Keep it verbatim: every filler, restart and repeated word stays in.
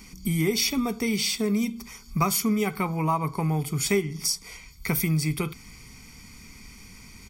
I eixa mateixa nit va somiar que volava com els ocells, que fins i tot